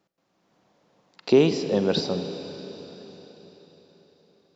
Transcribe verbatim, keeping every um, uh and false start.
Кейс Эмерсон.